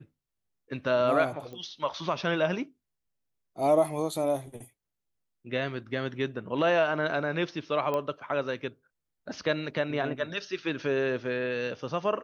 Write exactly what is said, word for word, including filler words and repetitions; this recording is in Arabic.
انت رايح اه طب. مخصوص مخصوص عشان الاهلي؟ اه راح مخصوص على الاهلي. جامد جامد جدا والله. يا انا انا نفسي بصراحه برضك في حاجه زي كده. بس كان كان يعني كان مم. نفسي في في في في سفر